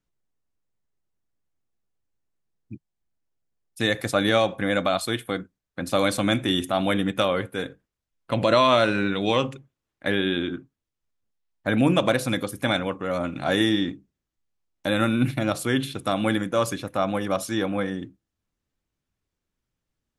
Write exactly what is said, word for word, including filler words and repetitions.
Sí, es que salió primero para Switch, fue pensado con eso en mente y estaba muy limitado, ¿viste? Comparado al World, el, el mundo parece un ecosistema del World, pero ahí en, un- en la Switch estaba muy limitado y ya estaba muy vacío, muy...